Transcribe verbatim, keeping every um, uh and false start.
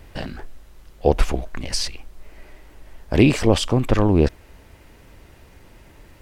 Odfúkne si. Rýchlo skontroluje